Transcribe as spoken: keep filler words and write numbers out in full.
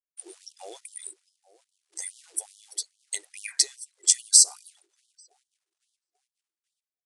They involved in active genocide.